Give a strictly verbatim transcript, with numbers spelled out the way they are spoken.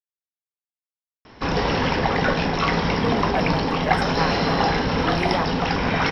พรุ่งนี้วันวันหยุดราชการนะรู้หรือยัง